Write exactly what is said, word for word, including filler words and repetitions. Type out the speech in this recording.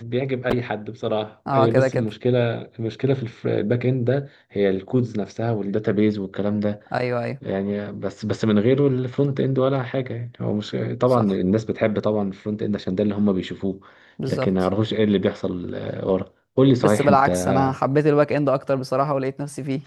بيعجب اي حد بصراحه. اه هي كده بس كده. المشكله المشكله في الف- الباك اند ده هي الكودز نفسها والداتابيز والكلام ده. ايوه ايوه. يعني بس بس من غيره الفرونت اند ولا حاجه. يعني هو مش طبعا صح. الناس بتحب طبعا الفرونت اند عشان ده اللي هم بيشوفوه، لكن ما بالظبط. يعرفوش ايه اللي بيحصل آه، ورا. قول لي بس صحيح انت. بالعكس انا حبيت الباك اند اكتر بصراحه ولقيت نفسي فيه.